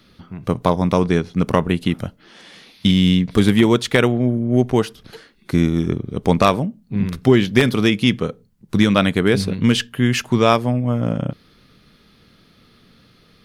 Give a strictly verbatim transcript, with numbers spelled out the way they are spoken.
uhum. para, para apontar o dedo na própria equipa. E depois havia outros que era o, o oposto, que apontavam, uhum. depois dentro da equipa podiam dar na cabeça, uhum. mas que escudavam a...